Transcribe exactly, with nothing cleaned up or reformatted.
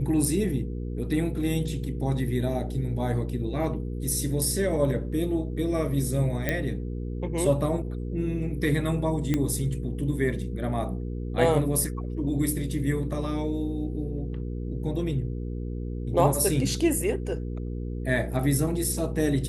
Inclusive, eu tenho um cliente que pode virar aqui num bairro aqui do lado, que se você olha pelo, pela visão aérea, só Uhum. tá um, um terrenão baldio, assim, tipo, tudo verde, gramado. Aí Ah, quando você vai pro Google Street View, tá lá o, o, o condomínio. Então, nossa, que assim, esquisita. é, a visão de satélite